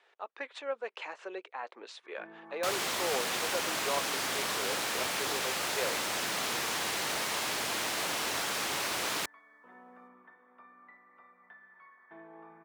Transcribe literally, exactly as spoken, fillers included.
A picture of the Catholic atmosphere. A young soul should have been brought to ignorance after he was killed.